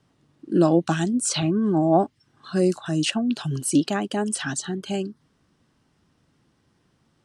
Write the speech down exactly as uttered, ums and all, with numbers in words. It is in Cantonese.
老闆請我去葵涌同志街間茶餐廳